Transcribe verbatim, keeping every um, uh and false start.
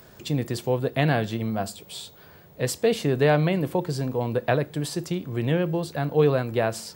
Opportunities for the energy investors. Especially, they are mainly focusing on the electricity, renewables, and oil and gas